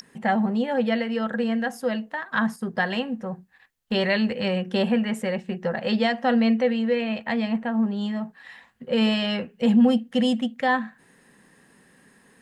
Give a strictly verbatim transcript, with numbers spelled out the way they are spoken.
Estados Unidos, ella le dio rienda suelta a su talento, que era el, eh, que es el de ser escritora. Ella actualmente vive allá en Estados Unidos, eh, es muy crítica